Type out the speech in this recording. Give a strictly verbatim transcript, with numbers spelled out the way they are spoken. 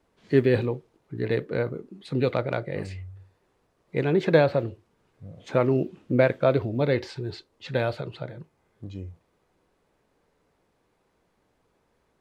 ये वेख लो जिहड़े समझौता करा के आए सी इन्हां नहीं छड्डाया सानूं सानूं अमेरिका दे ह्यूमन राइट्स ने छड्डाया सानूं सारिਆਂ ਨੂੰ जी